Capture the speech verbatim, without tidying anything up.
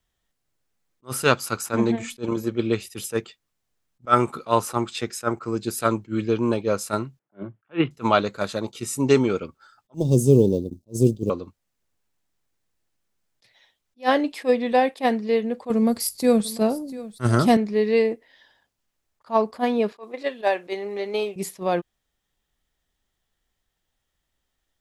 Nasıl yapsak? Hı Seninle hı. güçlerimizi birleştirsek. Ben k- alsam çeksem kılıcı, sen büyülerinle gelsen. Hı? Her ihtimale karşı. Hani kesin demiyorum. Ama hazır olalım. Hazır duralım. Yani köylüler kendilerini korumak istiyorsa Hı hı. kendileri kalkan yapabilirler. Benimle ne ilgisi var?